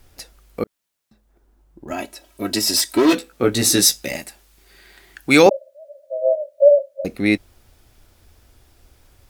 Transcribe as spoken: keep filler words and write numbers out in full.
right, or this is good, or this is bad. We all like we